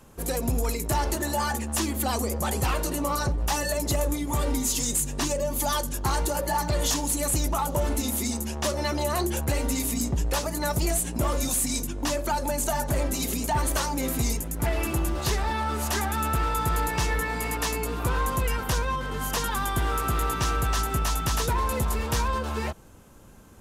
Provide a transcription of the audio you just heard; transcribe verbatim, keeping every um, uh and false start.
Them only talk to the lad, see fly away, body down to the man. L and J, we run these streets, lay them flat, out to a black and the shoes, you see bad bounty feet. Turning on me hand, plenty feet, tap it in her face, now you see. Great fragments like plenty feet, and stand me feet. Angels cry, raining fire from the sky, lighting up the